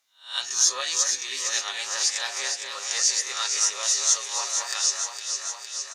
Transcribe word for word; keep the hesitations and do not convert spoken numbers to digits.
Ante usuarios que utilicen herramientas crackers de cualquier sistema que se base en software fracasa.